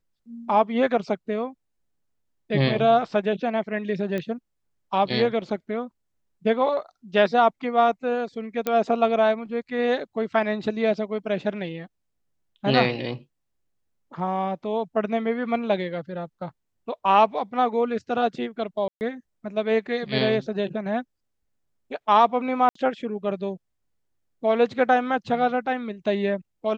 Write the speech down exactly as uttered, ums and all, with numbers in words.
आप ये कर सकते हो, एक मेरा हम्म। सजेशन है, फ्रेंडली सजेशन। आप ये हम्म। कर सकते हो। देखो, जैसे आपकी बात अ, सुन के तो ऐसा लग रहा है मुझे कि कोई फाइनेंशियली ऐसा कोई प्रेशर नहीं है, है ना? नहीं नहीं। हाँ, तो पढ़ने में भी मन लगेगा फिर आपका। तो आप अपना गोल इस तरह अचीव कर पाओगे। मतलब एक मेरा ये हम्म। सजेशन है कि आप अपनी मास्टर शुरू कर दो। कॉलेज के टाइम में अच्छा खासा टाइम मिलता ही है।